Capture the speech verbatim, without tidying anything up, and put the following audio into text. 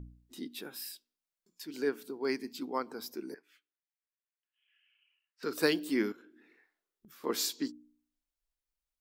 Teach us to live the way that you want us to live. So thank you for speaking.